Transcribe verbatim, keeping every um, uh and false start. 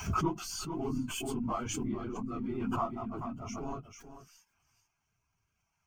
Clubs und zum Beispiel unser Medienpartner Magenta Sport.